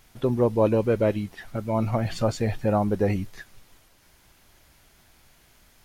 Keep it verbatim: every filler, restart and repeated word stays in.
مردم را بالا ببرید و به آنها احساس احترام بدهید.